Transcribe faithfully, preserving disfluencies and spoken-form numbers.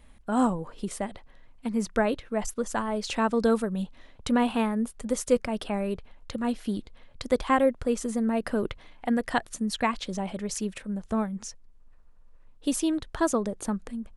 "Oh," he said, and his bright, restless eyes traveled over me, to my hands, to the stick I carried, to my feet, to the tattered places in my coat, and the cuts and scratches I had received from the thorns. He seemed puzzled at something,